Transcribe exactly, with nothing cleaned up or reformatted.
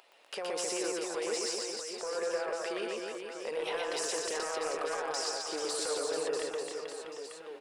Can we see his voice? Blurted out Pete, and he had to sit down on the grass. He was so winded.